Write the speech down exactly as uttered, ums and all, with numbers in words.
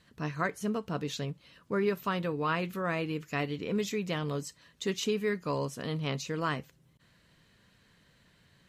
by Heart Symbol Publishing, where you'll find a wide variety of guided imagery downloads to achieve your goals and enhance your life.